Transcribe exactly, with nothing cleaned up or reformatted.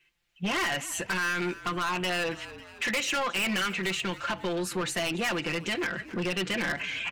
Yes, um, a lot of traditional and non-traditional couples were saying, yeah, we go to dinner, we go to dinner.